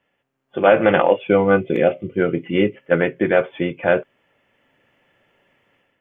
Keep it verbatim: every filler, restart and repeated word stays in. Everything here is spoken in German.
Soweit meine Ausführungen zur ersten Priorität, der Wettbewerbsfähigkeit.